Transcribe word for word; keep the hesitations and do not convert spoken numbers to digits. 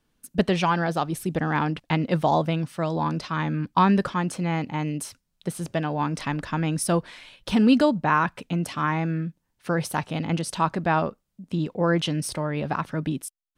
But the genre has obviously been around and evolving for a long time on the continent, and this has been a long time coming. So can we go back in time for a second and just talk about the origin story of Afrobeats?